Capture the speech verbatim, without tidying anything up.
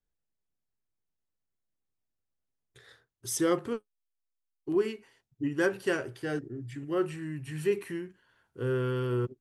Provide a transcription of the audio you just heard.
C'est un peu, oui, une âme qui a, qui a du moins du, du vécu. Euh,